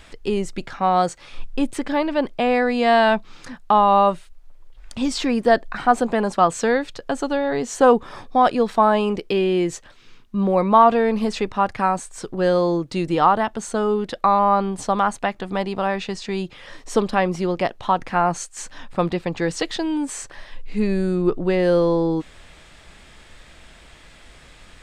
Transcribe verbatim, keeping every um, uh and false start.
is because it's a kind of an area of history that hasn't been as well served as other areas. So what you'll find is more modern history podcasts will do the odd episode on some aspect of medieval Irish history. Sometimes you will get podcasts from different jurisdictions who will